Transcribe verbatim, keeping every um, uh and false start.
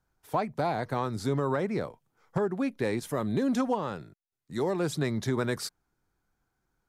Fight Back on Zoomer Radio. Heard weekdays from noon to one. You're listening to an ex-